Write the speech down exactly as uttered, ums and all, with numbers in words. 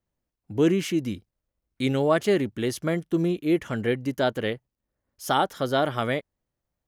बरीशी दी. इनोवाचें रिप्लेसमँट तुमी eight hundred दितात रे? सात हजार हांवें